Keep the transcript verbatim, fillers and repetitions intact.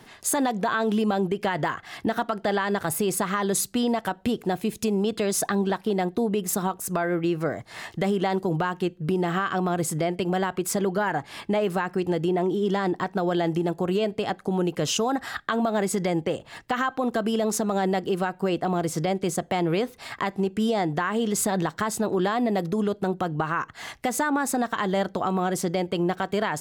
Sa nagdaang limang dekada, nakapagtala na kasi sa halos pinaka-peak na fifteen meters ang laki ng tubig sa Hawkesbury River. Dahilan kung bakit binaha ang mga residenteng malapit sa lugar. Na-evacuate na din ang ilan at nawalan din ng kuryente at komunikasyon ang mga residente. Kahapon kabilang sa mga nag-evacuate ang mga residente sa Penrith at Nepean dahil sa lakas ng ulan na nagdulot ng pagbaha. Kasama sa naka-alerto ang mga residenteng nakatira